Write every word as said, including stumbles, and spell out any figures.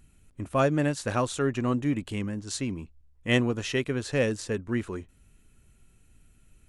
In five minutes the house surgeon on duty came in to see me, and with a shake of his head said briefly,